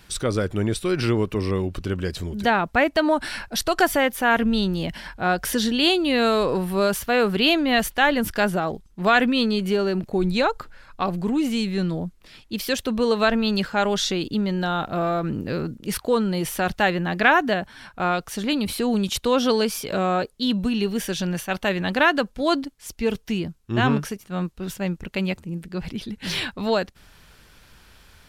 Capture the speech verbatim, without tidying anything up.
сказать, но не стоит же его тоже употреблять внутрь. Да, поэтому, что касается Армении, к сожалению, в свое время Сталин сказал, в Армении делаем коньяк, а в Грузии вино. И все, что было в Армении хорошее, именно э, исконные сорта винограда, э, к сожалению, все уничтожилось, э, и были высажены сорта винограда под спирты. Угу. Да, мы, кстати, вам с вами про коньяк-то не договорили. Вот.